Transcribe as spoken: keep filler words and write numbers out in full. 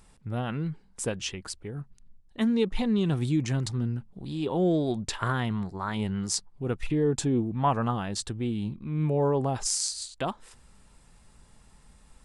Then, said Shakespeare, in the opinion of you gentlemen, we old-time lions would appear to modern eyes to be more or less stuff?